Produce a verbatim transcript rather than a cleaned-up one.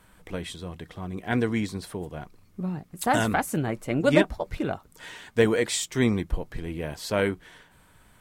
populations are declining and the reasons for that. Right. It sounds um, fascinating. Were yeah. they popular? They were extremely popular, yes. Yeah. So